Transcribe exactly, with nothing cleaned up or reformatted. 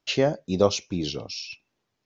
i dos pisos.